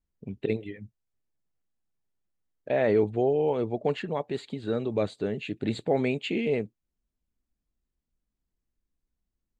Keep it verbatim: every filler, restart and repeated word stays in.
Entendi. É, eu vou, eu vou continuar pesquisando bastante, principalmente.